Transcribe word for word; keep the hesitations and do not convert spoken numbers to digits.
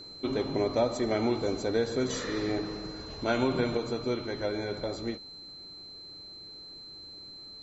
Multe conotații, mai multe înțelesuri și mai multe învățături pe care ne le transmit.